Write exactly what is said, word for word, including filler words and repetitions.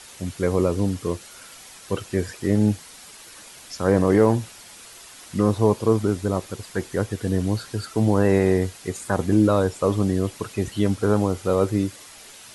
complejo el asunto, porque es que, ¿sabe, novio? Nosotros desde la perspectiva que tenemos, que es como de estar del lado de Estados Unidos, porque siempre se ha mostrado así,